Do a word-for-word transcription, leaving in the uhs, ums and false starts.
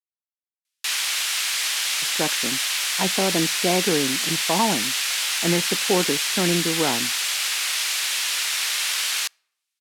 Destruction. I saw them staggering and falling, and their supporters turning to run.